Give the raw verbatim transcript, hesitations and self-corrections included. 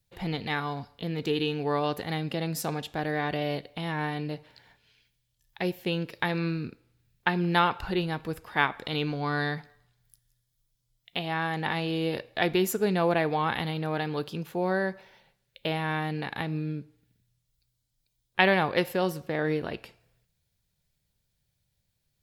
independent now in the dating world, and I'm getting so much better at it. And I think I'm I'm not putting up with crap anymore. And I I basically know what I want, and I know what I'm looking for. And I'm I don't know, it feels very like